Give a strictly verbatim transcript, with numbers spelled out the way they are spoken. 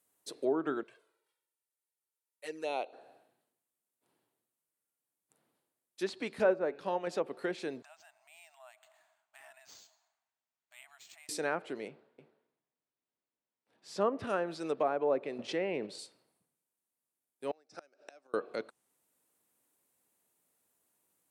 it's ordered, and that just because I call myself a Christian doesn't mean like, man, his favors chasing after me. Sometimes in the Bible, like in James, the only time ever a